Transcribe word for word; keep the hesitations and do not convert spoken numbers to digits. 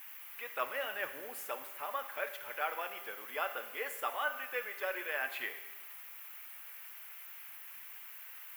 કે તમે અને હું સંસ્થામાં ખર્ચ ઘટાડવાની જરૂરિયાત અંગે સમાન રીતે વિચારી રહ્યા છીએ.